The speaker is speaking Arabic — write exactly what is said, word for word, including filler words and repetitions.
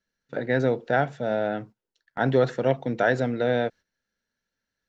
في اجازه وبتاع، فعندي وقت فراغ كنت عايز املاه